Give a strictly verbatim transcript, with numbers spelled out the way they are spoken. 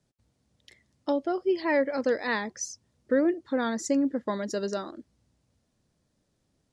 Although he hired other acts, Bruant put on a singing performance of his own.